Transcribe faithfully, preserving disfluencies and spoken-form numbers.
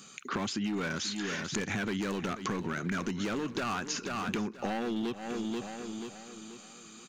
across the U S that have a yellow dot program. Now, the yellow dots don't all look